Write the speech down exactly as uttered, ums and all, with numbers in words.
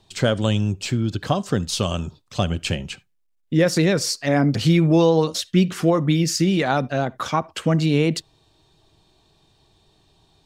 traveling to the conference on climate change. Yes, he is. And he will speak for B C at uh, COP twenty-eight.